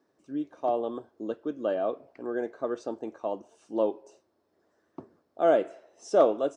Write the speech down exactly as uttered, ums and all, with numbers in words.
three column liquid layout, and we're going to cover something called float. Alright, so let's